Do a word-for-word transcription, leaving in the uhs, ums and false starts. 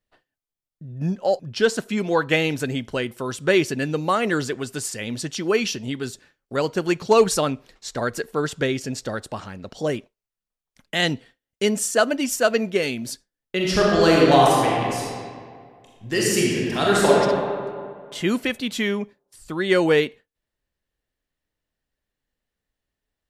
just a few more games than he played first base. And in the minors, it was the same situation. He was relatively close on starts at first base and starts behind the plate. And in seventy-seven games in triple A Las Vegas this season, Tyler Soderstrom, two fifty-two, three oh eight,